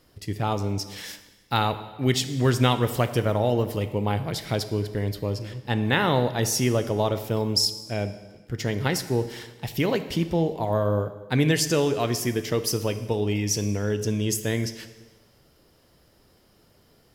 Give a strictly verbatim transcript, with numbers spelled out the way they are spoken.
two thousands, uh, which was not reflective at all of like what my high school experience was. Mm-hmm. And now I see like a lot of films uh, portraying high school. I feel like people are, I mean, there's still obviously the tropes of like bullies and nerds and these things,